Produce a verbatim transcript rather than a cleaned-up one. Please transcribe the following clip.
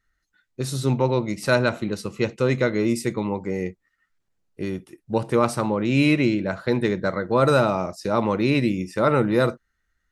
Eso es un poco quizás la filosofía estoica que dice como que eh, te- vos te vas a morir y la gente que te recuerda se va a morir y se van a olvidar